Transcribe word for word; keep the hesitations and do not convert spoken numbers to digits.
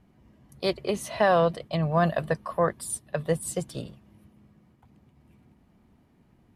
It is held in one of the courts of the city.